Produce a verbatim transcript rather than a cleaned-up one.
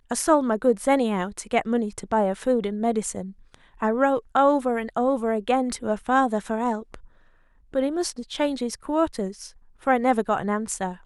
I sold my goods anyhow to get money to buy her food and medicine. I wrote over and over again to her father for help, but he must have changed his quarters, for I never got an answer.